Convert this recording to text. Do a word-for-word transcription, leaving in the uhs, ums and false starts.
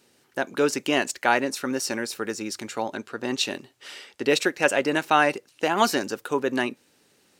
That goes against guidance from the Centers for Disease Control and Prevention. The district has identified thousands of COVID nineteen